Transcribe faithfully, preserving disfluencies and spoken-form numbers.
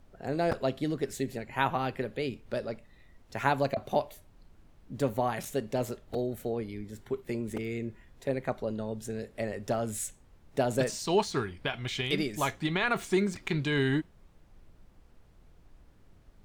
I don't know, like, you look at Super, like, how hard could it be? But, like, to have, like, a pot device that does it all for you. You just put things in, turn a couple of knobs, and it, and it does, does it. It's sorcery, that machine. It is. Like, the amount of things it can do.